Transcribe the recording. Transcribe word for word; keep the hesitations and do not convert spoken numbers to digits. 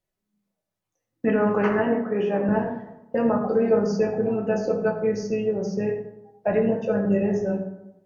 mirongo inani ku ijana y'amakuru yose kuri mudasobwa ku isi yose ari mu cyongereza